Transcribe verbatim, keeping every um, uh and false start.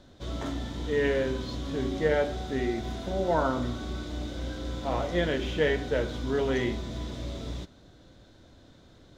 is to get the form uh, in a shape that's really